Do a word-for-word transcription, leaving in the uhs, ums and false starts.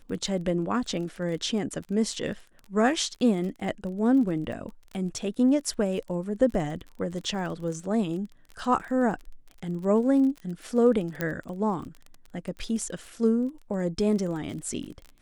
which had been watching for a chance of mischief, rushed in at the one window and, taking its way over the bed where the child was laying, caught her up and rolling and floating her along like a piece of flue or a dandelion seed.